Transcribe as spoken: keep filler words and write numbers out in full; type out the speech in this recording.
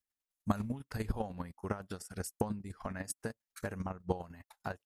Malmultaj homoj kuraĝas respondi honeste per malbone al